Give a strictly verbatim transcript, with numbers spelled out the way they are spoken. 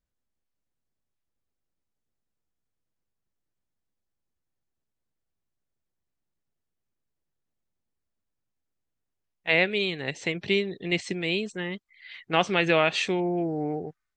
É, menina, é sempre nesse mês, né? Nossa, mas eu acho.